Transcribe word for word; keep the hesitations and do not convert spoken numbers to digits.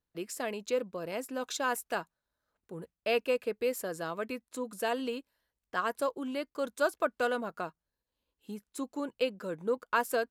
बारीकसाणींचेर बरेंच लक्ष आसता, पूण एके खेपे सजावटींत चूक जाल्ली ताचो उल्लेख करचोच पडटलो म्हाका. ही चुकून एक घडणूक आसत